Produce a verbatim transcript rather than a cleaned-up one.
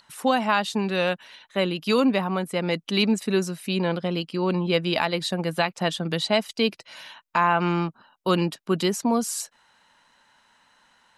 vorherrschende Religion. Wir haben uns ja mit Lebensphilosophien und Religionen hier, wie Alex schon gesagt hat, schon beschäftigt. Ähm, und Buddhismus